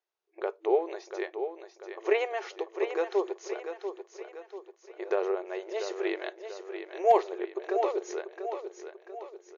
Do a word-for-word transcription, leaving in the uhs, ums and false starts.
готовности, готовности. Время, чтобы подготовиться. подготовиться. И даже найдись время, можно ли подготовиться?